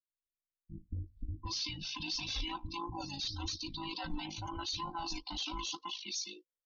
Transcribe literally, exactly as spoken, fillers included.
La filosofia obtinguda és constituirà una informació bàsica sobre superfície.